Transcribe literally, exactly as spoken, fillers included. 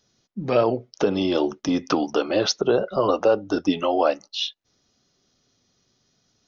Va obtenir el títol de mestre a l'edat de dinou anys.